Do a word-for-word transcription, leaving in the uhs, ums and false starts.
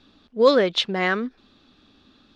Woolwich, ma'am.